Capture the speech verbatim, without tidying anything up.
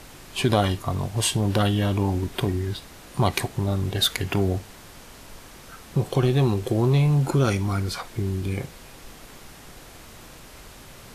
主題歌の星のダイアローグという、まあ、曲なんですけど、もうこれでもごねんぐらい前の作品で、